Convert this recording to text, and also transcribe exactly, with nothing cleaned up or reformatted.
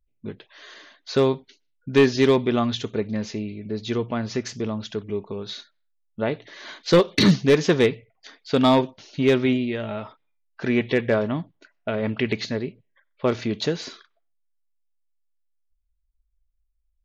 Good. So this zero belongs to pregnancy, this zero point six belongs to glucose, right? So there is a way. So now here we uh, created uh, you know uh, empty dictionary for futures.